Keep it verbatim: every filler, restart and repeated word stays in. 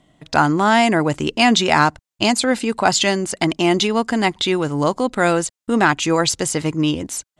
online or with the Angie app, answer a few questions, and Angie will connect you with local pros who match your specific needs.